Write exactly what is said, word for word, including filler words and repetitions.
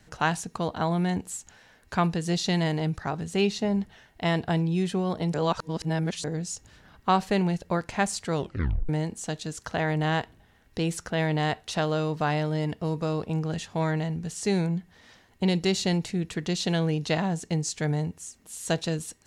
classical elements, composition and improvisation, and unusual interlocutor numbers, often with orchestral instruments such as clarinet, bass clarinet, cello, violin, oboe, English horn, and bassoon, in addition to traditionally jazz instruments such as